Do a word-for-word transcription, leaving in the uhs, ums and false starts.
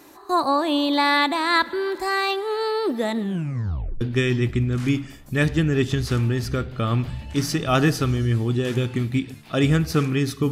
Hội là đáp thánh gần गए, लेकिन अभी नेक्स्ट जनरेशन सबमरीन्स का काम इससे आधे समय में हो जाएगा, क्योंकि अरिहंत सबमरीन्स को